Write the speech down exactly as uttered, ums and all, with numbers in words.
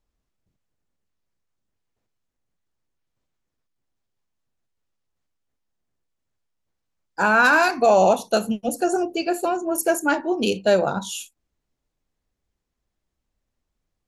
Ah, gosto. As músicas antigas são as músicas mais bonitas, eu acho.